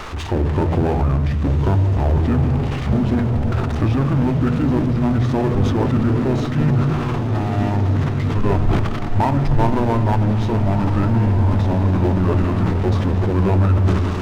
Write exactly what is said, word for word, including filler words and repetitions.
Escola calculava antes do campo, na hora Může, takže jako pěkně zadržení stále posíláte větlasky. Teda máme čo nahrávať, máme obsah, máme témy, tak sa máme veľmi radi na tie otázky odpovedáme.